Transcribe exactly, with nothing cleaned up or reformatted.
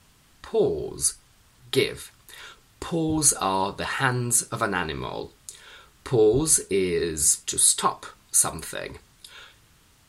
Paws, give. Paws are the hands of an animal. Pause is to stop something.